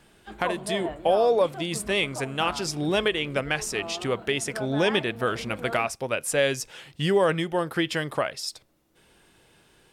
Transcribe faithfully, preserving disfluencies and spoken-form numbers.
how to do all of these things and not just limiting the message to a basic limited version of the gospel that says you are a newborn creature in Christ.